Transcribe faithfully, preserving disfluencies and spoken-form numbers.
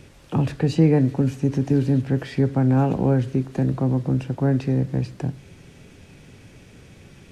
els que siguen constitutius d'infracció penal o es dicten com a conseqüència d'aquesta.